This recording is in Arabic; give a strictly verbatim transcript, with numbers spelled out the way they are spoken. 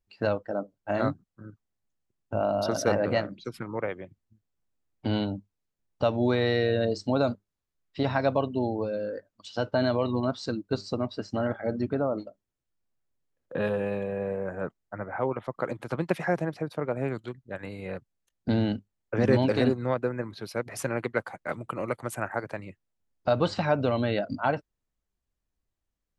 كده والكلام ده، اه. فاهم؟ مم. مسلسل فهيبقى جامد. مسلسل مرعب يعني. امم طب واسمه ده، في حاجة برضو آه، مسلسلات تانية برضو نفس القصة نفس السيناريو الحاجات دي كده ولا؟ آه انا بحاول افكر. انت طب انت في حاجه تانية بتحب تتفرج عليها غير دول يعني؟ امم غير غير ممكن. النوع ده من المسلسلات، بحيث ان انا اجيب لك، ممكن اقول لك مثلا على حاجه تانية. آه، بص، في حاجات درامية، عارف؟